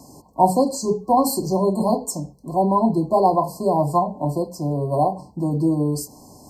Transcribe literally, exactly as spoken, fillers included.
En fait, je pense, je regrette vraiment de pas l'avoir fait avant, en fait, euh, voilà, de, de